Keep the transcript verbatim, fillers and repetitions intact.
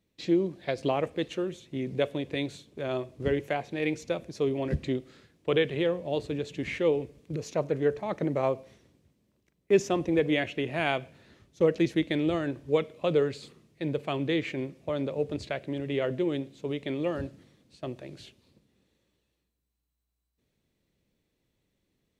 issue, has a lot of pictures. He definitely thinks uh, very fascinating stuff, so we wanted to put it here also just to show the stuff that we are talking about is something that we actually have, so at least we can learn what others in the foundation or in the OpenStack community are doing, so we can learn some things.